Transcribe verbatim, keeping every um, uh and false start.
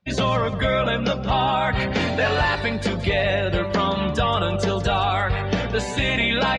Or a girl in the park, they're laughing together from dawn until dark. The city lights